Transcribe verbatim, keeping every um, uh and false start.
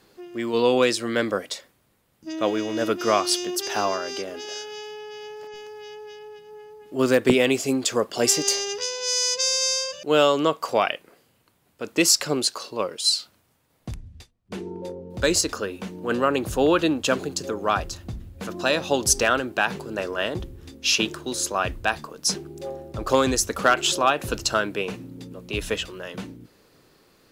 We will always remember it, but we will never grasp its power again. Will there be anything to replace it? Well, not quite, but this comes close. Basically, when running forward and jumping to the right, if a player holds down and back when they land, Sheik will slide backwards. I'm calling this the crouch slide for the time being, not the official name.